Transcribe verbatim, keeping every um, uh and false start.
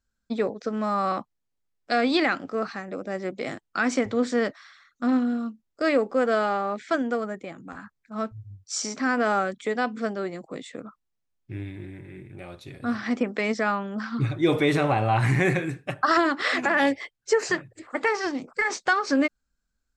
有这么呃一两个还留在这边，而且都是嗯、呃各有各的奋斗的点吧，然后其他的绝大部分都已经回去了。嗯嗯嗯，了啊，解，还挺悲伤的。又悲伤来了。啊，呃，就是，但是但是当时那。